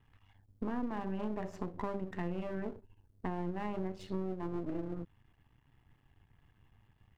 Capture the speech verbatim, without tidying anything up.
Mama ameenda sokoni Kalewe na naye na shughuli na mgeni.